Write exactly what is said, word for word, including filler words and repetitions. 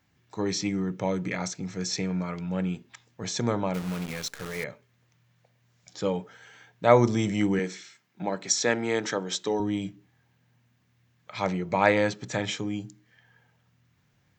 Corey Seager would probably be asking for the same amount of money or similar amount of money as Correa. So that would leave you with Marcus Semien, Trevor Story, Javier Baez potentially.